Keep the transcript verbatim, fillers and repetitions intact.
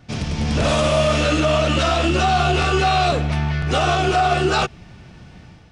La la la la la la la la la.